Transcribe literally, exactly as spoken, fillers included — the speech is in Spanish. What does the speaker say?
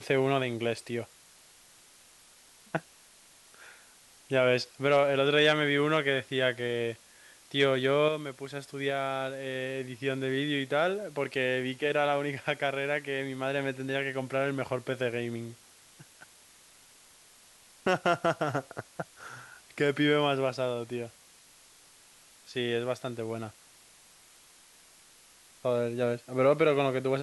C uno de inglés, tío. Ya ves, pero el otro día me vi uno que decía que, tío, yo me puse a estudiar eh, edición de vídeo y tal, porque vi que era la única carrera que mi madre me tendría que comprar el mejor P C gaming. Qué pibe más basado, tío. Sí, es bastante buena. Joder, ya ves. Pero, pero con lo que tú vas